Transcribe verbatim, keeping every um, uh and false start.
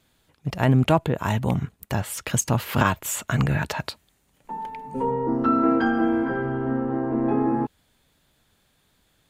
mit einem Doppelalbum, das Christoph Wratz angehört hat.